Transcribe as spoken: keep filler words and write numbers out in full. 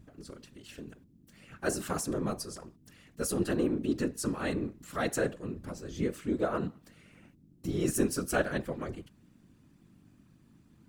werden sollte, wie ich finde. Also fassen wir mal zusammen. Das Unternehmen bietet zum einen Freizeit- und Passagierflüge an. Die sind zurzeit einfach mal gegeben.